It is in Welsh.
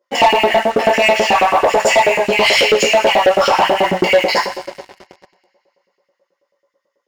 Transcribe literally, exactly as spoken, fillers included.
Rhaid yn ymwneud llaw o faterion iechyd diogelwch a anendid.